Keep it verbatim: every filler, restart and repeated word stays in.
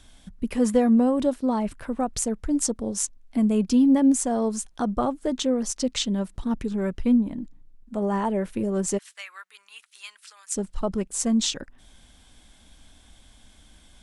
because their mode of life corrupts their principles, and they deem themselves above the jurisdiction of popular opinion. The latter feel as if they were beneath the influence of public censure,